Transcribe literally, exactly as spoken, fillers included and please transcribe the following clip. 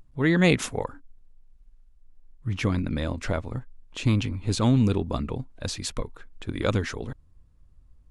What are you made for?" rejoined the male traveler, changing his own little bundle as he spoke to the other shoulder.